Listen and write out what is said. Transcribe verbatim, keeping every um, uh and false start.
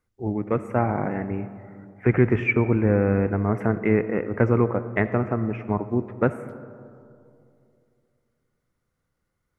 وبتوسع يعني فكرة الشغل. آه، لما مثلا إيه إيه، كذا لغة، يعني أنت مثلا مش مربوط بس.